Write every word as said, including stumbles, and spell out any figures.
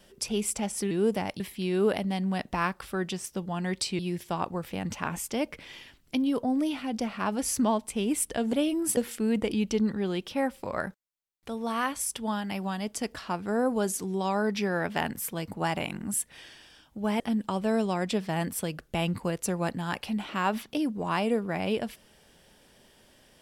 taste tests that a few and then went back for just the one or two you thought were fantastic. And you only had to have a small taste of things, the food that you didn't really care for. The last one I wanted to cover was larger events like weddings. Wed and other large events like banquets or whatnot can have a wide array of